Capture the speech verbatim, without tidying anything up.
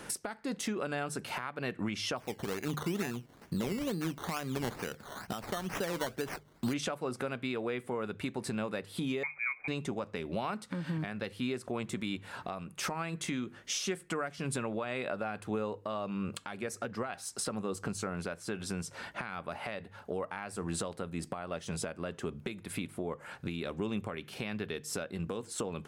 expected to announce a cabinet reshuffle today, including naming a new prime minister. Now, some say that this reshuffle is going to be a way for the people to know that he is listening to what they want, mm-hmm. and that he is going to be um, trying to shift directions in a way that will, um, I guess, address some of those concerns that citizens have ahead or as a result of these by-elections that led to a big defeat for the uh, ruling party candidates uh, in both Seoul and